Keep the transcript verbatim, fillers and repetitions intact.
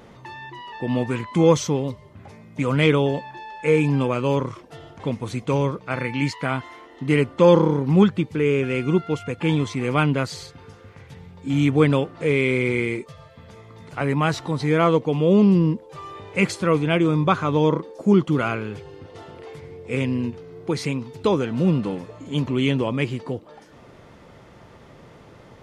como virtuoso, pionero e innovador, compositor, arreglista, director múltiple de grupos pequeños y de bandas, y bueno, eh, además considerado como un extraordinario embajador cultural en, pues en todo el mundo, incluyendo a México.